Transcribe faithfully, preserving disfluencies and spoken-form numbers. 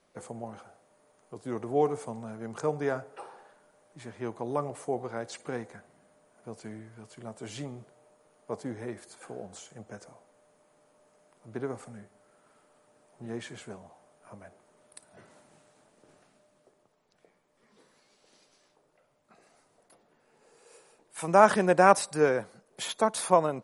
En vanmorgen wilt u door de woorden van Wim Gandia, die zich hier ook al lang op voorbereidt, spreken. Wilt u, wilt u laten zien wat u heeft voor ons in petto. Dat bidden we van u. Om Jezus wil. Amen. Vandaag inderdaad de start van een